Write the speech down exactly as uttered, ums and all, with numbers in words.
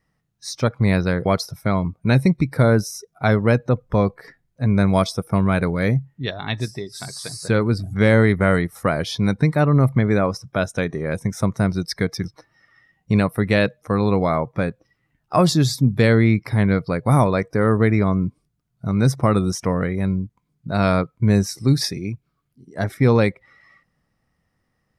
struck me as I watched the film. And I think because I read the book and then watched the film right away. Yeah, I did the exact same thing. So it was very, very fresh. And I think, I don't know if maybe that was the best idea. I think sometimes it's good to, you know, forget for a little while. But I was just very kind of like, wow, like they're already on, on this part of the story. And uh, Miss Lucy, I feel like